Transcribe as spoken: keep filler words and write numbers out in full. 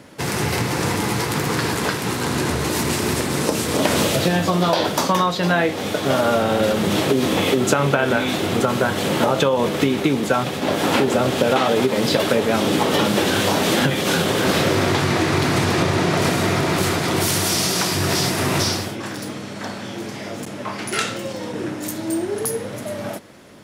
我现在放到放到现在呃五五张单了，五张单，然后就第第五张，第五张得到了一点小费这样子。